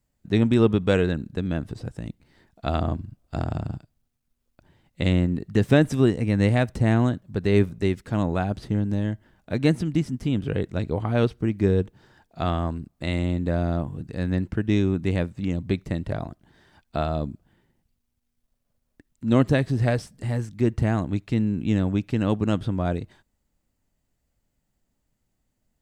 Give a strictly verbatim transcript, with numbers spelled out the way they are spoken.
they're gonna be a little bit better than than Memphis, I think. Um, uh, and defensively, again, they have talent, but they've they've kind of lapsed here and there against some decent teams, right? Like Ohio's pretty good, um, and uh, and then Purdue, they have you know Big Ten talent. Um, North Texas has has good talent. We can you know we can open up somebody.